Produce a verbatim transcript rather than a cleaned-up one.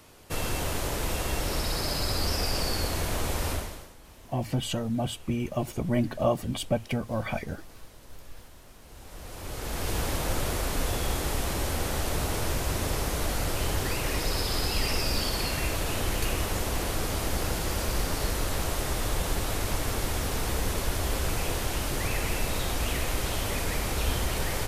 Officer must be of the rank of inspector or higher.